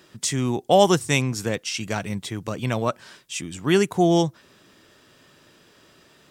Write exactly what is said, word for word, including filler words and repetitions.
to all the things that she got into. But you know what? She was really cool.